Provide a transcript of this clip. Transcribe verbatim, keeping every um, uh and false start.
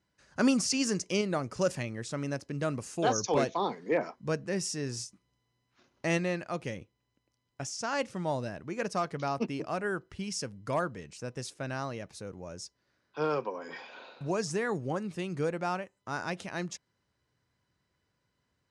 I mean, seasons end on cliffhangers, so I mean that's been done before. That's totally but, fine, yeah. But this is, and then okay. Aside from all that, we got to talk about the utter piece of garbage that this finale episode was. Oh boy! Was there one thing good about it? I, I can't. I'm.